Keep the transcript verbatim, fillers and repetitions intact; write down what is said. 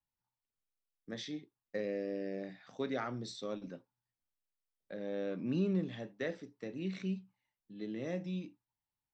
ماشي. آه خد يا عم السؤال ده. آه مين الهداف التاريخي لنادي